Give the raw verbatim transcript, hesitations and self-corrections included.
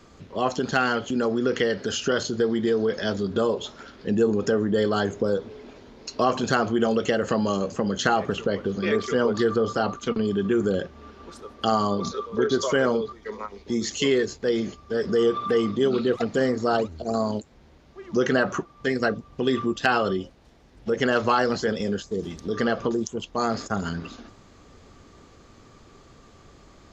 Oftentimes, you know, we look at the stresses that we deal with as adults and dealing with everyday life, but oftentimes we don't look at it from a from a child perspective, and this film gives us the opportunity to do that. Um, with this film, these kids, they they they, they deal with different things, like um, looking at pr things like police brutality, looking at violence in the inner city, looking at police response times.